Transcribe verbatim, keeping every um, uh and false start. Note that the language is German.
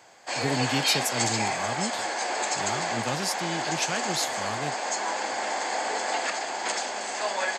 Worum geht's jetzt an so einem Abend? Ja, und was ist die Entscheidungsfrage?